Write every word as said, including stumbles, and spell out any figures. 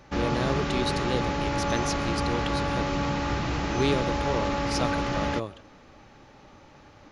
We are now reduced to live at the expense of these daughters of heaven. We are the poor, succored by God.